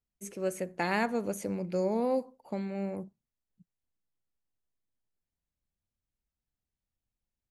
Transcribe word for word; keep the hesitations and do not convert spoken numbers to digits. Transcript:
que você estava, você mudou? Como.